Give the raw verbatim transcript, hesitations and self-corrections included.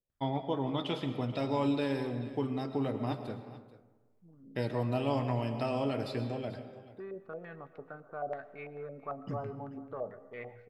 Vamos por un ochocientos cincuenta Gold de un, cool- una Cooler Master, Mm, que ronda los noventa dólares, cien dólares. Sí, está bien, no está tan cara. Y en cuanto al monitor, ¿es